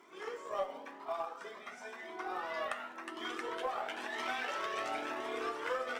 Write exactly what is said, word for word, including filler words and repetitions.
from uh, T B C uh, User One.